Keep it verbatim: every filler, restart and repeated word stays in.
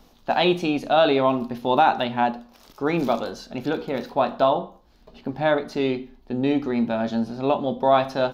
The eighties, earlier on before that, they had green rubbers. And if you look here, it's quite dull. If you compare it to the new green versions, it's a lot more brighter,